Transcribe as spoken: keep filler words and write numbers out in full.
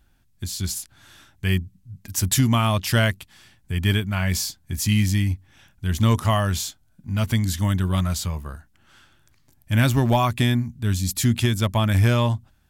It's just they. It's a two-mile trek. They did it nice. It's easy. There's no cars. Nothing's going to run us over. And as we're walking, there's these two kids up on a hill.